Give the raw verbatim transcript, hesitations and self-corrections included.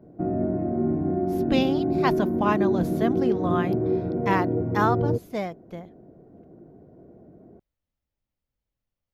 Spain has a final assembly line at Albacete.